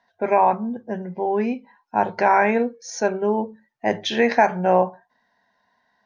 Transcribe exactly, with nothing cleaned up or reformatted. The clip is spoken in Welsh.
bron yn fwy ar gael sylw edrych arno